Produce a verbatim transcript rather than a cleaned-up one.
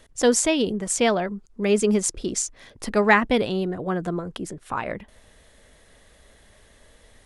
So saying, the sailor, raising his piece, took a rapid aim at one of the monkeys and fired.